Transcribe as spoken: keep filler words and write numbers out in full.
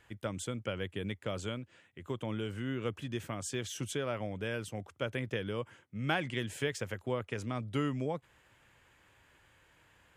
Thompson puis avec Nick Cousin. Écoute, on l'a vu, repli défensif, soutire la rondelle, son coup de patin était là, malgré le fait que ça fait quoi, quasiment deux mois